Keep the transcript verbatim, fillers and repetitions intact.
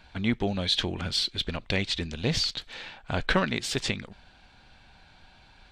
A new ball nose tool has, has been updated in the list. Uh, currently it's sitting